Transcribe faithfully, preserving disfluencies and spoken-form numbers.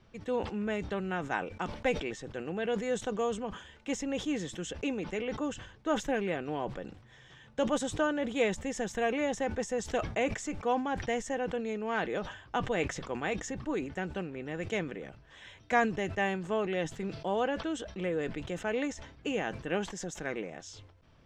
του με τον Ναδάλ. Απέκλεισε το νούμερο δύο στον κόσμο και συνεχίζει στους ημιτελικούς του Αυστραλιανού Open. Το ποσοστό ανεργίας της Αυστραλίας έπεσε στο έξι κόμμα τέσσερα τον Ιανουάριο από έξι κόμμα έξι που ήταν τον μήνα Δεκέμβριο. Κάντε τα εμβόλια στην ώρα τους, λέει ο επικεφαλής ιατρός της Αυστραλίας.